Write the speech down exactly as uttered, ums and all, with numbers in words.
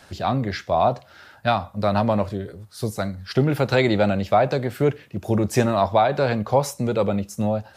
angespart. Ja, und dann haben wir noch die sozusagen Stümmelverträge, die werden dann nicht weitergeführt, die produzieren dann auch weiterhin, Kosten wird aber nichts neu.